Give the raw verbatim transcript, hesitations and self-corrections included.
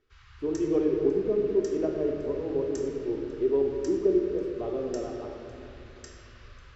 চণ্ডীগড়ের অধিকাংশ এলাকায় ঘন বটবৃক্ষ এবং ইউক্যালিপটাস বাগান দ্বারা